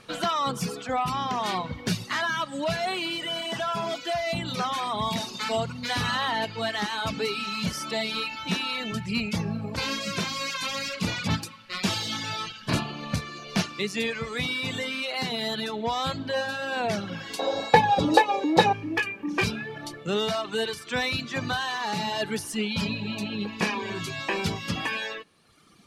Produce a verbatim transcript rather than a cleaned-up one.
On so strong, and I've waited all day long for tonight when I'll be staying here with you. Is it really any wonder the love that a stranger might receive?